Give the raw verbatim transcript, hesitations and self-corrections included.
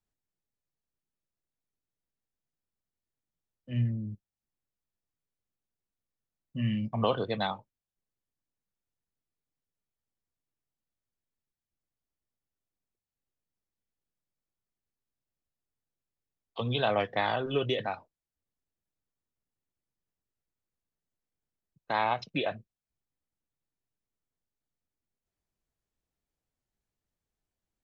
Ừ. Ừ. Ông đố thử xem nào. Tôi nghĩ là loài cá lươn điện nào. Cá trích điện.